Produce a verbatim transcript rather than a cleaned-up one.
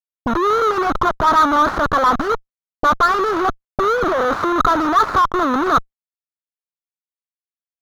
दुई मिनेटको परामर्शका लागि तपाईले यति धेरै सिम लिन सक्नुहुन्न।